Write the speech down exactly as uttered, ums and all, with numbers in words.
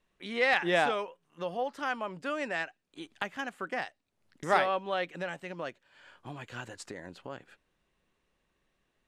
Yeah. Yeah. So the whole time I'm doing that, I kind of forget. Right. So I'm like, and then I think I'm like, oh my God, that's Darren's wife.